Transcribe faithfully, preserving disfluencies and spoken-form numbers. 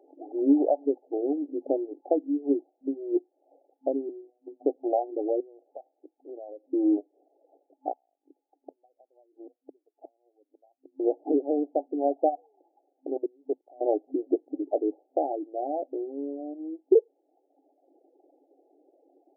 view of this room. You can quite easily see any weakness along the way and stuff, you know, if you uh, might otherwise look at the panel with the map or something like that. And then use this panel to get to the other side now, and